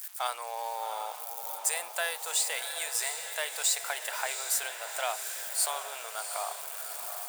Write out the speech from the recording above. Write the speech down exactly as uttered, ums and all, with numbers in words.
あのー、全体として イーユー 全体として借りて配分するんだったらその分のなんか